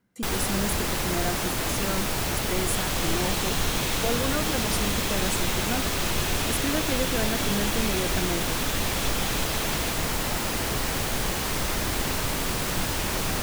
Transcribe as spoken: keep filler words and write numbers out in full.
situaciones que te generan frustración, tristeza, enojo o alguna otra emoción que te haga sentir mal. Escribe aquello que venga a tu mente inmediatamente.